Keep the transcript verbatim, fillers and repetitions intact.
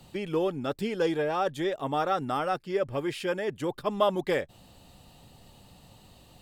એવી લોન નથી લઈ રહ્યા જે અમારા નાણાકીય ભવિષ્યને જોખમમાં મૂકે!